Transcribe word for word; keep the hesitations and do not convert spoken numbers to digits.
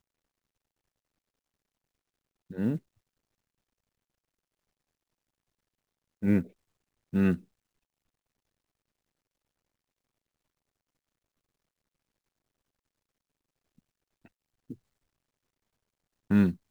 امم. امم. امم. امم.